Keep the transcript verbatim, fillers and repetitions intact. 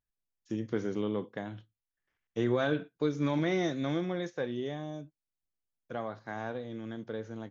Sí, pues es lo local. E igual, pues no me, no me molestaría trabajar en una empresa en la